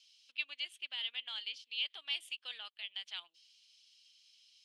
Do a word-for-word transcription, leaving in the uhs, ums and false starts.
क्योंकि मुझे इसके बारे में नॉलेज नहीं है, तो मैं इसी को लॉक करना चाहूंगी।